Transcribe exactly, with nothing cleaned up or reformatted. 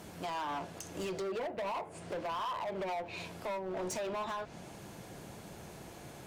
uh, you do your best, diba? And then, kung unsay mo hang